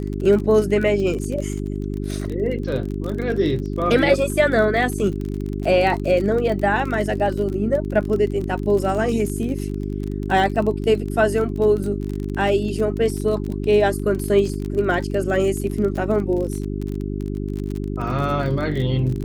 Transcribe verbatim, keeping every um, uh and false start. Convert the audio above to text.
em um pouso de emergência. Eita, não acredito. Fala emergência aí. Não, né? Assim, é, é, não ia dar mais a gasolina para poder tentar pousar lá em Recife. Aí acabou que teve que fazer um pouso aí em João Pessoa, porque as condições climáticas lá em Recife não estavam boas. Ah, imagino.